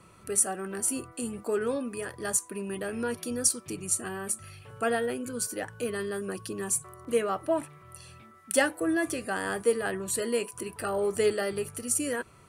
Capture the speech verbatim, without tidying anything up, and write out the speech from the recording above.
Empezaron así. En Colombia, las primeras máquinas utilizadas para la industria eran las máquinas de vapor. Ya con la llegada de la luz eléctrica o de la electricidad,